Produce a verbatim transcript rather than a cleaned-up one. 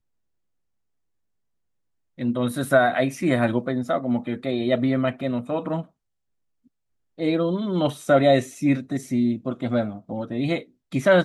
Entonces a- ahí sí es algo pensado, como que, ok, ella vive más que nosotros, pero no sabría decirte si, porque bueno, como te dije, quizás